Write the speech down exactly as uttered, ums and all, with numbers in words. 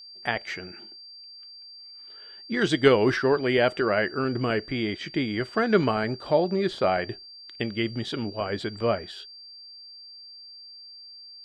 Action. Years ago, shortly after I earned my P H D, a friend of mine called me aside and gave me some wise advice.